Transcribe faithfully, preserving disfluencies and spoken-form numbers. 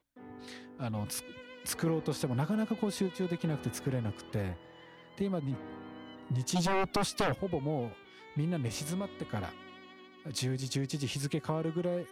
あのつ作ろうとしてもなかなかこう集中できなくて作れなくて、で今に日常としてはほぼもうみんな寝静まってからじゅうじじゅういちじ日付変わるぐらい